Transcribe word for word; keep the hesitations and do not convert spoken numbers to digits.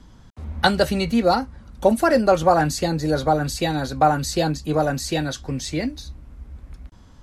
En definitiva, com farem dels valencians i les valencianes valencians i valencianes conscients?